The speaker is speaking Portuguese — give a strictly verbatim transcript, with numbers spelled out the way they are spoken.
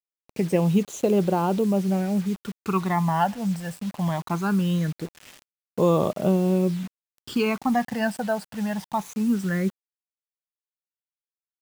quer dizer, é um rito celebrado, mas não é um rito programado, vamos dizer assim, como é o casamento, uh, uh, que é quando a criança dá os primeiros passinhos, né?